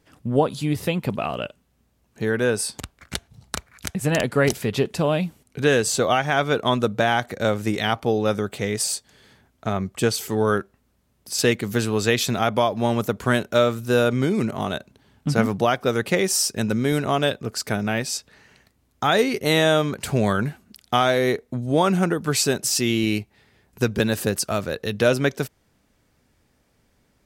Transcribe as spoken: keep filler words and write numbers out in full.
what you think about it. Here it is. Isn't it a great fidget toy? It is. So I have it on the back of the Apple leather case. Um, just for sake of visualization, I bought one with a print of the moon on it. So mm-hmm. I have a black leather case and the moon on it. Looks kind of nice. I am torn. I one hundred percent see the benefits of it. It does make the